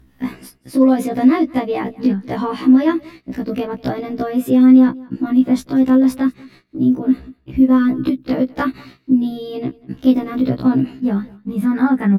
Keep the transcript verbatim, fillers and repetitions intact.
suloisilta näyttäviä tyttöhahmoja, jotka tukevat toinen toisiaan ja manifestoi tällaista niin kuin hyvää tyttöyttä, niin keitä nämä tytöt on? Joo, niin se on alkanut